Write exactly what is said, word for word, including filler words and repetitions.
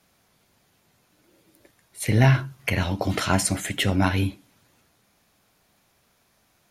C'est là qu'elle rencontra son futur mari.